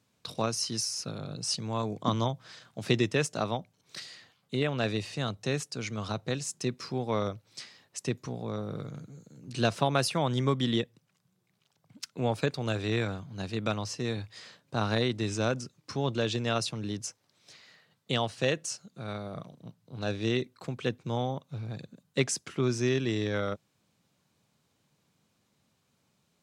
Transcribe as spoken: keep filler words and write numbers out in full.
trois, six, six mois ou un an, on fait des tests avant. Et on avait fait un test, je me rappelle, c'était pour, euh, c'était pour euh, de la formation en immobilier. Où en fait, on avait, euh, on avait balancé, euh, pareil, des ads pour de la génération de leads. Et en fait, euh, on avait complètement euh, explosé les... Euh,